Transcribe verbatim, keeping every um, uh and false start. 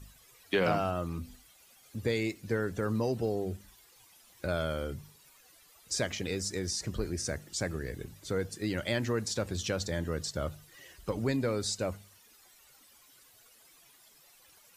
Yeah. Um, they their their mobile uh, section is is completely seg segregated. So it's, you know, Android stuff is just Android stuff, but Windows stuff